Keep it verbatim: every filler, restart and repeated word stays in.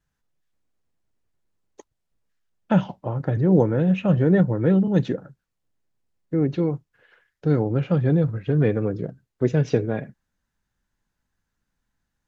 还好吧，感觉我们上学那会儿没有那么卷，就就，对，我们上学那会儿真没那么卷，不像现在。